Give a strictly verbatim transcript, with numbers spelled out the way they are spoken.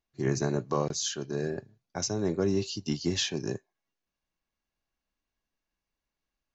پیرزن باز شده اصلا انگار یکی دیگه شده.